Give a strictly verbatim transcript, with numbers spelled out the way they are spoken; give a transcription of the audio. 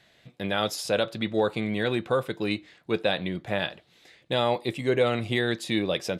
And now it's set up to be working nearly perfectly with that new pad. Now, if you go down here to like set